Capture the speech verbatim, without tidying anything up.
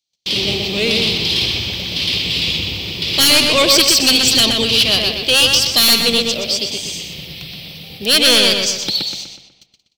five or six minutes lang po siya. It takes five minutes or six minutes.